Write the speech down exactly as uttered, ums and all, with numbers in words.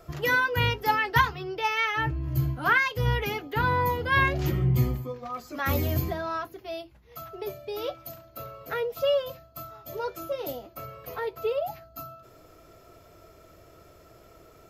Your grades are going down. I could have done that. My new philosophy. Miss B, I'm T. Look, C. A D.